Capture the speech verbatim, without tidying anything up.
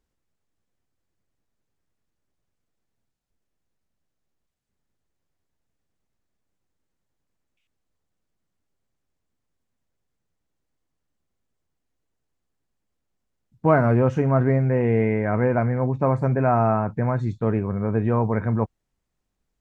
Bueno, yo soy más bien de, a ver, a mí me gusta bastante la temas históricos. Entonces yo, por ejemplo,